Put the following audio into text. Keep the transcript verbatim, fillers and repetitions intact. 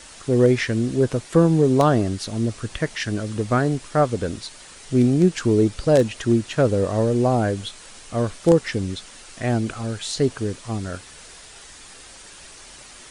declaration, with a firm reliance on the protection of divine providence, we mutually pledge to each other our lives, our fortunes, and our sacred honor.